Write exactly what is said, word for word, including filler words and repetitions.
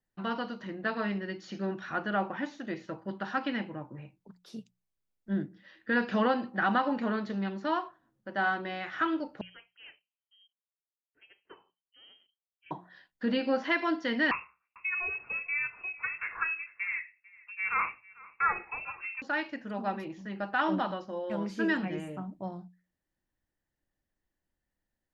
안 받아도 된다고 했는데 지금 받으라고 할 수도 있어. 그것도 확인해 보라고 해. 오케이. 응. 그래서 결혼, 남아공 결혼증명서, 그 다음에 한국, 보- 그리고 세 번째는 사이트 들어가면 있으니까 어, 다운받아서 영신 쓰면 다 돼. 있어. 어.